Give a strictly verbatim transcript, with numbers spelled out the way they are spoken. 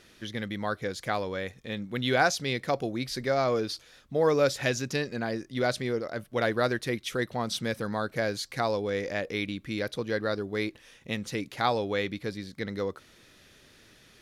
there's going to be Marquez Callaway. And when you asked me a couple weeks ago, I was more or less hesitant. And I, you asked me, would, would I rather take Traquan Smith or Marquez Callaway at A D P? I told you I'd rather wait and take Callaway because he's going to go